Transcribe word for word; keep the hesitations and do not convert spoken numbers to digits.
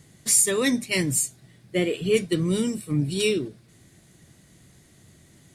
so intense that it hid the moon from view.